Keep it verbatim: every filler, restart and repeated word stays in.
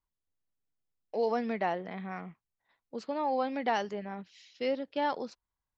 Oven में डालना है हाँ। उसको ना ओवन में डाल देना। फिर क्या उस